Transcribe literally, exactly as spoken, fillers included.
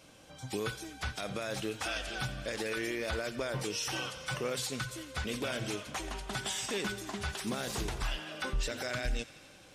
wo àbàdo ẹ̀dẹ̀ rere alágbàdo crossing ní gbàǹjo máàdì ṣàkàrà ni.